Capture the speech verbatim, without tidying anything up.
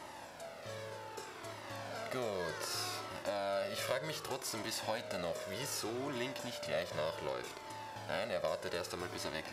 Gut. Äh, ich frage mich trotzdem bis heute noch, wieso Link nicht gleich nachläuft. Nein, er wartet erst einmal, bis er weg ist.